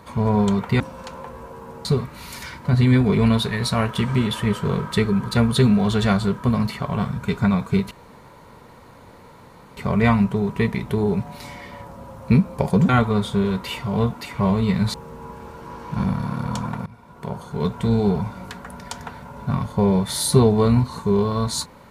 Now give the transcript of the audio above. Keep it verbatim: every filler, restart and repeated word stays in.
后第二色，但是因为我用的是 S R G B， 所以说这个在这个模式下是不能调了。可以看到可以调亮度、对比度，嗯，饱和度。第二个是调调颜色，嗯、呃，饱和度，然后色温和